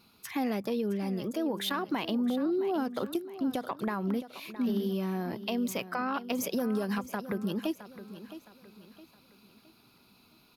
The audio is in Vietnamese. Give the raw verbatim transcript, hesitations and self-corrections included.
Hay là cho dù là những cái workshop mà em muốn ờ, tổ chức cho cộng đồng đi, thì ờ, em sẽ có em sẽ dần dần học tập được những cái